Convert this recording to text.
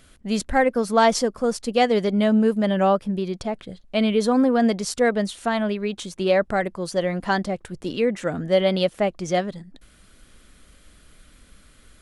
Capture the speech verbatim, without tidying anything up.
These particles lie so close together that no movement at all can be detected, and it is only when the disturbance finally reaches the air particles that are in contact with the eardrum that any effect is evident.